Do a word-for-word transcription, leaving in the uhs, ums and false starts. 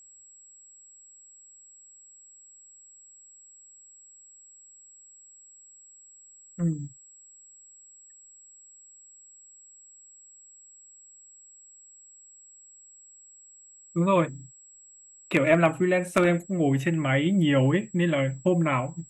Ừ. Đúng rồi, kiểu em làm freelancer em cũng ngồi trên máy nhiều ấy nên là hôm nào